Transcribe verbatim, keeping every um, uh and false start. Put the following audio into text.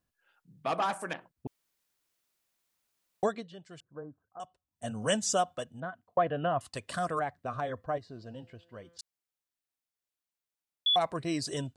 Bye-bye for now. Mortgage interest rates up and rents up, but not quite enough to counteract the higher prices and interest rates. Properties in